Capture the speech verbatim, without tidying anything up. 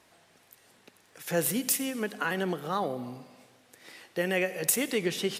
versieht sie mit einem Raum. Denn er erzählt die Geschichte